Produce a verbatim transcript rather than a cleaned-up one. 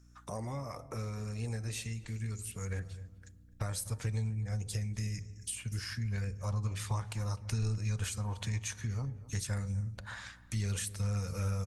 Ama e, yine de şeyi görüyoruz böyle. Verstappen'in yani kendi sürüşüyle arada bir fark yarattığı yarışlar ortaya çıkıyor. Geçen bir yarışta